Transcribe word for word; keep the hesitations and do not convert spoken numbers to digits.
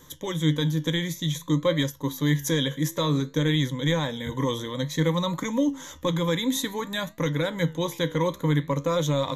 использует антитеррористическую повестку в своих целях и стал ли терроризм реальной угрозой в аннексированном Крыму, поговорим сегодня в программе после короткого репортажа о